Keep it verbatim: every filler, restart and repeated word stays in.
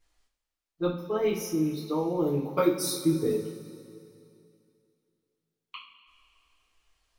The play seems dull and quite stupid.